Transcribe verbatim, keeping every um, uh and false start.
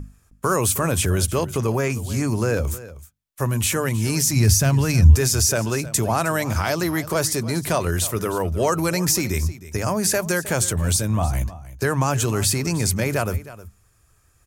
Burrow's furniture is built for the way you live. From ensuring easy assembly and disassembly to honoring highly requested new colors for their award-winning seating, they always have their customers in mind. Their modular seating is made out of